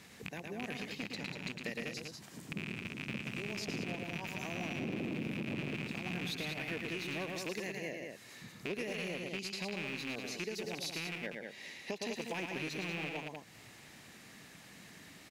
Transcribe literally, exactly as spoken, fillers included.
That water, he can't tell how deep that is. If he wants to walk off, I want him. So I want him to stand right here, but he's nervous. Look at that head. Look at that head. He's telling me he's nervous. He doesn't want to stand here. He'll take a bite, but he's going to want to walk.